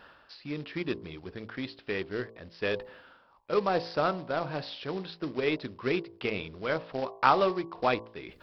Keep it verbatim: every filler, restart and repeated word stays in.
He entreated me with increased favour, and said, O my son, thou hast shown us the way to great gain, wherefore Allah requite thee.